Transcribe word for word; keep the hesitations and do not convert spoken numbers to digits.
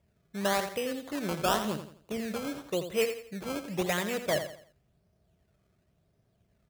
मॉर्टेल की निगाहें इंदूस को फिर धूप दिलाने पर